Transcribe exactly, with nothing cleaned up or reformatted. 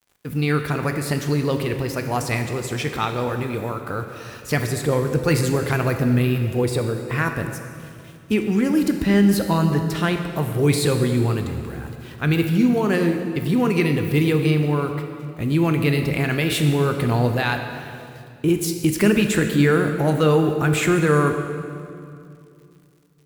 if near kind of like a centrally located place like Los Angeles or Chicago or New York or San Francisco, or the places where kind of like the main voiceover happens. It really depends on the type of voiceover you want to do, Brad. I mean, if you want to, if you want to get into video game work and you want to get into animation work and all of that, it's it's going to be trickier. Although I'm sure there are